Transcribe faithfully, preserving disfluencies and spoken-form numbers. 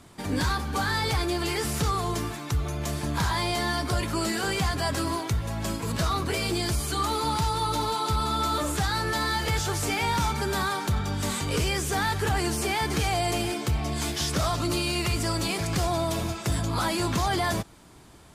На поляне в лесу, а я горькую ягоду в дом принесу. Занавешу все окна и закрою все двери, чтоб не видел никто мою боль от...